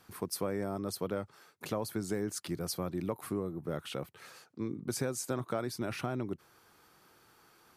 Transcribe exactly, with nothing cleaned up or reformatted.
vor zwei Jahren. Das war der Klaus Weselski, das war die Lokführergewerkschaft. Bisher ist es da noch gar nicht so eine Erscheinung.